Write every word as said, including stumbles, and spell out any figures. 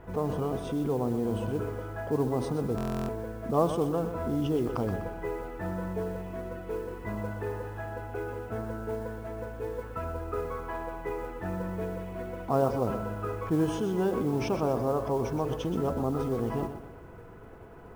Daha sonra sihirli olan yere sürüp kurumasını bekleyin. Daha sonra iyice yıkayın. Ayaklar. Pürüzsüz ve yumuşak ayaklara kavuşmak için yapmanız gereken